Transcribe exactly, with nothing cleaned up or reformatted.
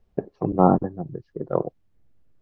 そんなあれなんですけど、